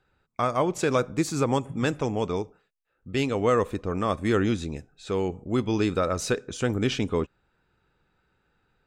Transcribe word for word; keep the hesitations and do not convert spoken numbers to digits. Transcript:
I, I would say like this is a mental model. Being aware of it or not, we are using it. So we believe that as a strength conditioning coach,